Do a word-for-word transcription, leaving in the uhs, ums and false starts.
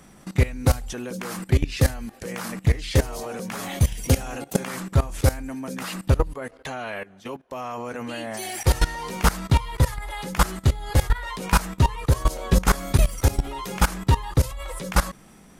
के नाच लगे भी शैंपेन के शावर में, यार तेरे का फैन मिनिस्टर बैठा है जो पावर में।